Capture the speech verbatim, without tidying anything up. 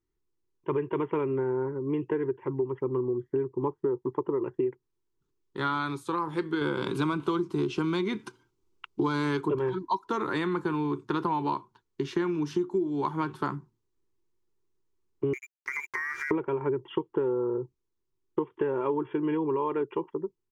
طب انت مثلا آه، مين تاني بتحبه مثلا من الممثلين في مصر في الفترة الأخيرة؟ يعني الصراحة بحب زي ما انت قلت هشام ماجد، وكنت تمام. بحب اكتر ايام ما كانوا التلاتة مع بعض، هشام وشيكو واحمد فهمي. اقول لك على حاجة، انت شفت شفت اول فيلم ليهم اللي هو ريد شفت ده؟